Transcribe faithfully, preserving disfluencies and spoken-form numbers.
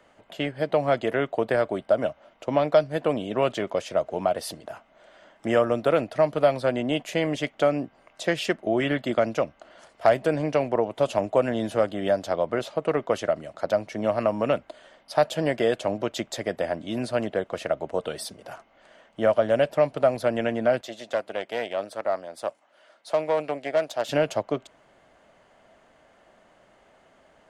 키 회동하기를 고대하고 있다며 조만간 회동이 이루어질 것이라고 말했습니다. 미 언론들은 트럼프 당선인이 취임식 전 칠십오 일 기간 중 바이든 행정부로부터 정권을 인수하기 위한 작업을 서두를 것이라며 가장 중요한 업무는 사천여 개의 정부 직책에 대한 인선이 될 것이라고 보도했습니다. 이와 관련해 트럼프 당선인은 이날 지지자들에게 연설을 하면서 선거운동 기간 자신을 적극